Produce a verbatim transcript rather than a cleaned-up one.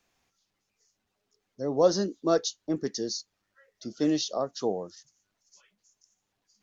There wasn't much impetus to finish our chores.